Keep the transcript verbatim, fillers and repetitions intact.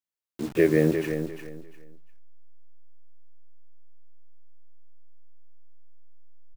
dziewięć, dziewięć, dziewięć,